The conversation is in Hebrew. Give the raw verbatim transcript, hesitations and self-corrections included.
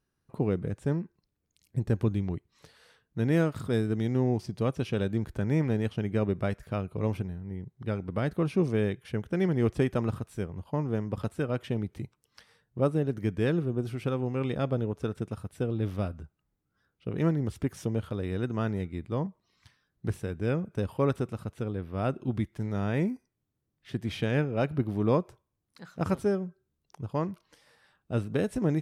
קורה בעצם? ניתן פה דימוי. נניח, דמיינו סיטואציה של ילדים קטנים, נניח שאני גר בבית קרקע, או לא משנה, אני גר בבית כלשהו, וכשהם קטנים אני יוצא איתם לחצר, נכון? והם בחצר רק כשהם איתי. ואז הילד גדל, ובאיזשהו שלב הוא אומר לי, אבא, אני רוצה לצאת לחצר לבד. עכשיו, אם אני מספיק סומך על הילד, מה אני אגיד לו? בסדר, אתה יכול לצאת לחצר לבד, ובתנאי שתישאר רק בגבולות החצר, נכון? אז בעצם אני